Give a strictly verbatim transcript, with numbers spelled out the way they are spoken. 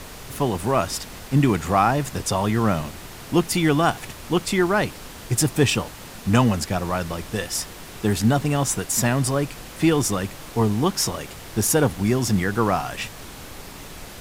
full of rust, into a drive that's all your own. Look to your left. Look to your right. It's official. No one's got a ride like this. There's nothing else that sounds like, feels like, or looks like the set of wheels in your garage.